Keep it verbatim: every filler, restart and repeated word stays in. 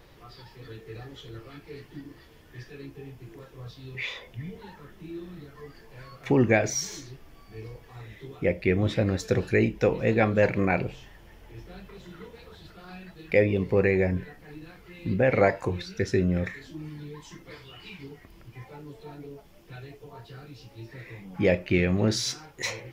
Pasa que reiteramos el arranque de Tour. Este veinte veinticuatro ha sido muy atractivo y ha full gas. Y aquí vemos a nuestro crédito Egan Bernal. Qué bien por Egan. Berraco este señor. Y aquí vemos